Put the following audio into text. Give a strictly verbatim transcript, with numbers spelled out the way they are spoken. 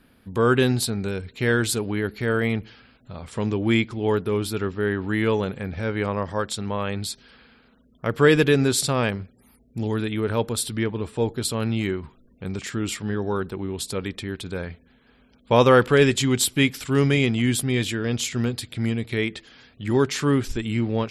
burdens and the cares that we are carrying uh, from the week, Lord, those that are very real and, and heavy on our hearts and minds. I pray that in this time, Lord, that you would help us to be able to focus on you and the truths from your word that we will study here today. Father, I pray that you would speak through me and use me as your instrument to communicate your truth that you want